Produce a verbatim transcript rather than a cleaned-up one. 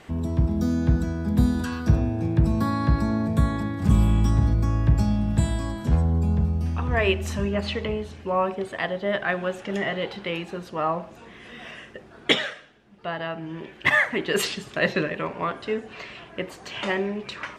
Alright, so yesterday's vlog is edited. I was gonna edit today's as well. But um, I just decided I don't want to. It's ten